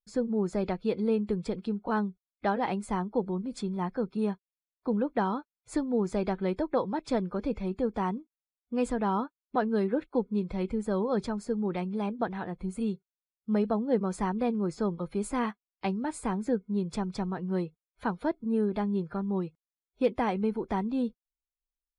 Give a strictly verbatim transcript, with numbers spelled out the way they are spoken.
sương mù dày đặc hiện lên từng trận kim quang, đó là ánh sáng của bốn mươi chín lá cờ kia. Cùng lúc đó, sương mù dày đặc lấy tốc độ mắt trần có thể thấy tiêu tán. Ngay sau đó, mọi người rốt cục nhìn thấy thứ giấu ở trong sương mù đánh lén bọn họ là thứ gì. Mấy bóng người màu xám đen ngồi xổm ở phía xa, ánh mắt sáng rực nhìn chằm chằm mọi người, phảng phất như đang nhìn con mồi. Hiện tại mê vụ tán đi.